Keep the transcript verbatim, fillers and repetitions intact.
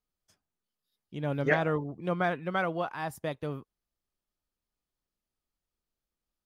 You know, no yeah. matter no matter no matter what aspect of